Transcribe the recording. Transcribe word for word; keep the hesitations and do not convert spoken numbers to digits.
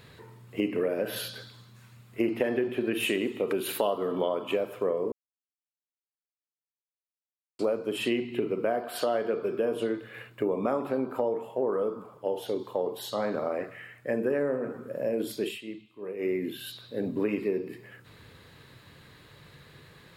He dressed. He tended to the sheep of his father-in-law Jethro, led the sheep to the backside of the desert to a mountain called Horeb, also called Sinai, and there, as the sheep grazed and bleated,